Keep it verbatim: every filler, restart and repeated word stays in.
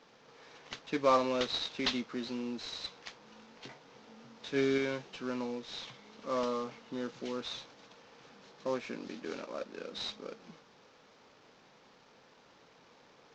two bottomless, two deep prisons, two Terrenals, uh, Mirror Force. Probably shouldn't be doing it like this, but